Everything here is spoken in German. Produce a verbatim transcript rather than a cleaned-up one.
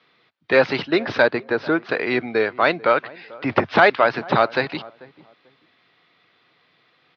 der sich linksseitig der Sülzer Ebene Weinberg, diente zeitweise tatsächlich